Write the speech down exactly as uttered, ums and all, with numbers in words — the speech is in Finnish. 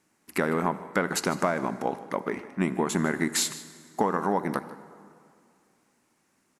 mikä ei ole ihan pelkästään päivän polttavia, niin kuin esimerkiksi koiran ruokinta